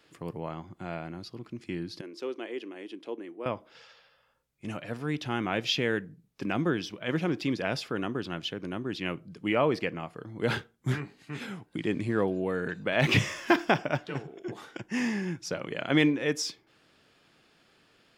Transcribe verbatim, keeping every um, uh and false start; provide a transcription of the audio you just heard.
for a little while, uh, and I was a little confused. And so was my agent. My agent told me, well, you know, every time I've shared the numbers, every time the team's asked for numbers and I've shared the numbers, you know, we always get an offer. We, we didn't hear a word back. So, yeah, I mean, it's,